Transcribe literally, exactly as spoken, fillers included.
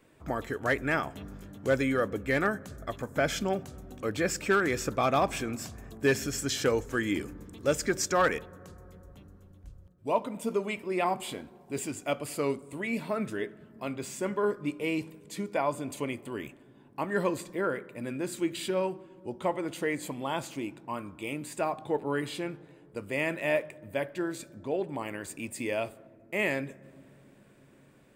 market right now. Whether you're a beginner, a professional, or just curious about options, this is the show for you. Let's get started. Welcome to the Weekly Option. This is episode three hundred on December the eighth, two thousand twenty-three. I'm your host, Eric, and in this week's show, we'll cover the trades from last week on GameStop Corporation, the Van Eck Vectors Gold Miners E T F, and